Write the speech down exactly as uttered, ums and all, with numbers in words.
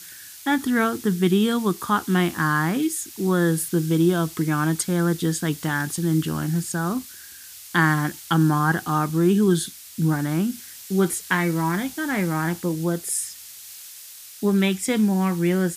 And throughout the video, what caught my eyes was the video of Breonna Taylor just like dancing, enjoying herself, and Ahmaud Arbery, who was running. What's ironic, not ironic, but what's what makes it more real is